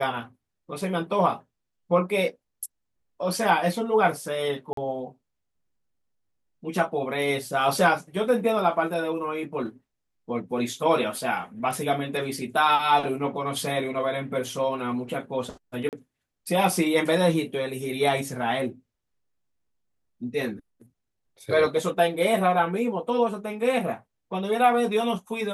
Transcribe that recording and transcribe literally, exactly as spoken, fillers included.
ganas. No se me antoja. Porque, o sea, es un lugar seco, mucha pobreza. O sea, yo te entiendo la parte de uno ir por, por, por historia. O sea, básicamente visitar, uno conocer, uno ver en persona, muchas cosas. Yo, si es así, en vez de Egipto, elegiría Israel. ¿Entiendes? Sí. Pero que eso está en guerra ahora mismo, todo eso está en guerra. Cuando viene a ver, Dios nos cuida